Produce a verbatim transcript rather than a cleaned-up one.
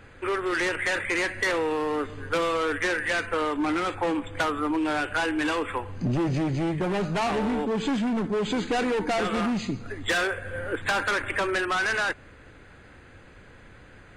ورور ډیر خیر خیریت ته او زه ډیر زیات مننه کوم تاسو زموږ کال ملاو شو جی جی جی دا بس دا غوښتنه کوشش وینو کوشش کوي او کار کوي شي تاسو سره چې کوم ملمانه